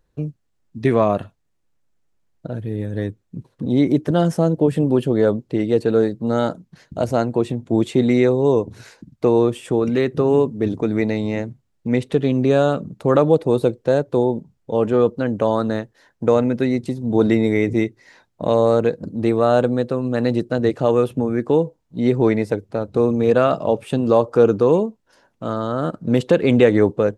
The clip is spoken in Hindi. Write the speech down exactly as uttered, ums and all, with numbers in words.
दीवार। अरे अरे, ये इतना आसान क्वेश्चन पूछोगे? अब ठीक है चलो, इतना आसान क्वेश्चन पूछ ही लिए हो तो शोले तो बिल्कुल भी नहीं है। मिस्टर इंडिया थोड़ा बहुत हो सकता है तो, और जो अपना डॉन है, डॉन में तो ये चीज़ बोली नहीं गई थी। और दीवार में तो मैंने जितना देखा हुआ है उस मूवी को, ये हो ही नहीं सकता। तो मेरा ऑप्शन लॉक कर दो आ, मिस्टर इंडिया के ऊपर।